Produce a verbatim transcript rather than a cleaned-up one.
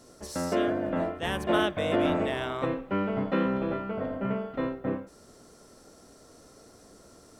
That's my baby now.